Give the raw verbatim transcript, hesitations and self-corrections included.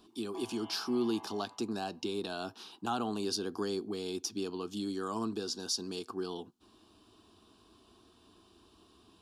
you know, if you're truly collecting that data, not only is it a great way to be able to view your own business and make real